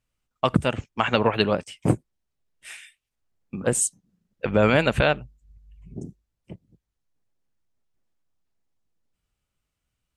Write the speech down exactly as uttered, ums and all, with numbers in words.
اكتر ما احنا بنروح دلوقتي. بس بامانه فعلا.